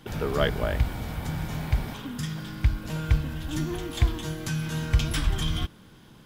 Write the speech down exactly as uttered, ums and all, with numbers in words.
the right way.